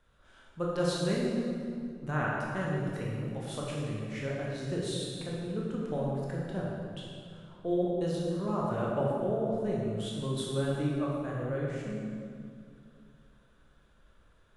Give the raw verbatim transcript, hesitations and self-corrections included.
But does mean that anything of such a nature as this can be looked upon with contempt? Or is it rather of all things most worthy of veneration?